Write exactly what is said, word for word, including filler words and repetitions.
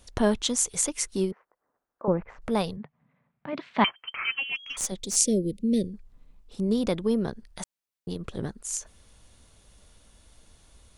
purchase is excused or explained by the fact that so to sew with men, he needed women as implements.